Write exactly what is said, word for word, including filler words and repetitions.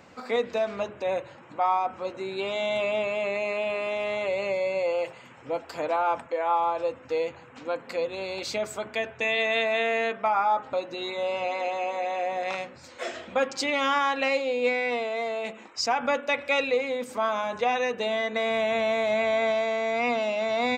खिदमत बाप दिए वखरा प्यार ते वखरे शफकत बाप दिए बच्चियां लइए सब तकलीफां जरदे ने